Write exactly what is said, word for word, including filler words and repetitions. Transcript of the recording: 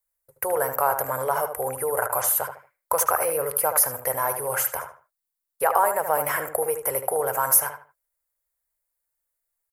tuulen kaataman lahopuun juurakossa, koska ei ollut jaksanut enää juosta. Ja aina vain hän kuvitteli kuulevansa